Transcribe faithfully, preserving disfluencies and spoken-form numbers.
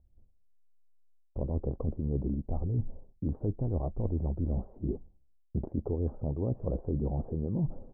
Pendant qu'elle continuait de lui parler, il feuilleta le rapport des ambulanciers. Il fit courir son doigt sur la feuille de renseignement,